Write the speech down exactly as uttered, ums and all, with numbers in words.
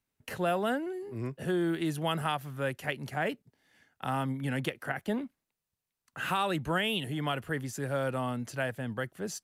Clellan, mm-hmm. who is one half of uh, Kate and Kate, um, you know, Get Crackin'. Harley Breen, who you might have previously heard on Today F M Breakfast.